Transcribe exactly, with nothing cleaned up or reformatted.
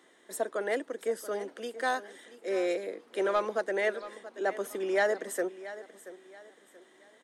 conversar con él, porque eso implica eh, que no vamos a tener la posibilidad de presentar